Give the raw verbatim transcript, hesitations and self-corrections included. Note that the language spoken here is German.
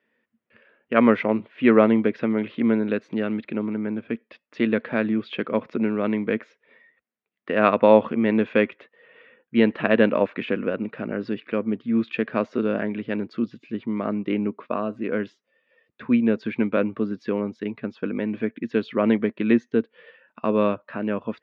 Ja, mal schauen. Vier Runningbacks haben wir eigentlich immer in den letzten Jahren mitgenommen. Im Endeffekt zählt ja Kyle Juszczyk auch zu den Runningbacks, der aber auch im Endeffekt wie ein Tight End aufgestellt werden kann. Also ich glaube, mit Juszczyk hast du da eigentlich einen zusätzlichen Mann, den du quasi als Tweener zwischen den beiden Positionen sehen kannst, weil im Endeffekt ist er als Runningback gelistet, aber kann ja auch auf